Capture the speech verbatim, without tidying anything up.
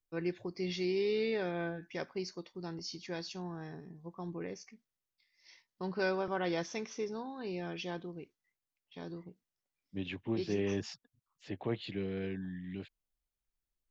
euh, les protéger, euh, puis après ils se retrouvent dans des situations euh, rocambolesques. Donc euh, ouais, voilà, il y a cinq saisons et euh, j'ai adoré, j'ai adoré. Mais du coup, Et du c'est coup, c'est quoi qui le, le